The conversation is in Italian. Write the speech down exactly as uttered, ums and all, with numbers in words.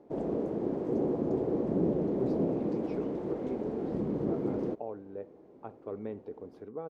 Questo edificio è una olle attualmente conservato